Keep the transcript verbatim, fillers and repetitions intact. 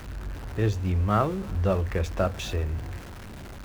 És dir mal del que està absent.